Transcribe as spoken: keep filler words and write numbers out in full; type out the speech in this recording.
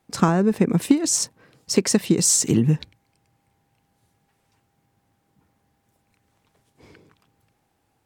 tredive femogfirs seksogfirs elleve.